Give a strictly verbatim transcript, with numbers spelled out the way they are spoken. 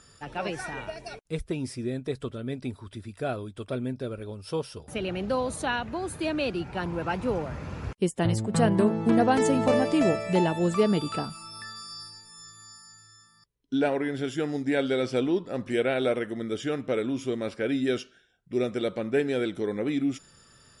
La cabeza. Este incidente es totalmente injustificado y totalmente vergonzoso. Celia Mendoza, Voz de América, Nueva York. Están escuchando un avance informativo de La Voz de América. La Organización Mundial de la Salud ampliará la recomendación para el uso de mascarillas durante la pandemia del coronavirus